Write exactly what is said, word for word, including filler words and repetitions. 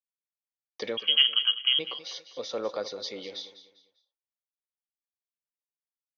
¿Triunfos o solo calzoncillos?